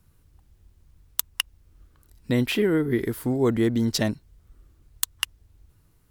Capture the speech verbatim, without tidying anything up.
Nantwie rewe afuw wɔ dua bi nkyɛn.